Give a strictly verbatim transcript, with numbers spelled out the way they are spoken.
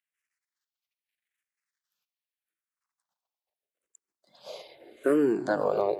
なんだろうな、